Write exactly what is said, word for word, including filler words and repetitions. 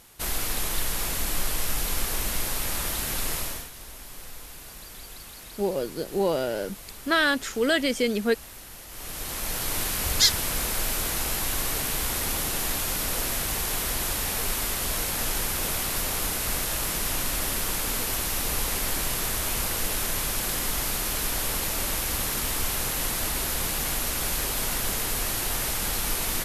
我我那除了这些，你会